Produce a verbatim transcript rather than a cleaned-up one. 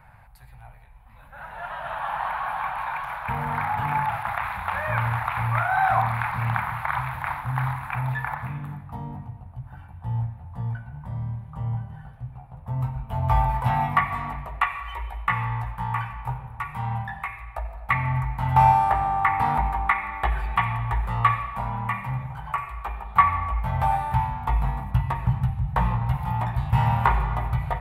to Connecticut.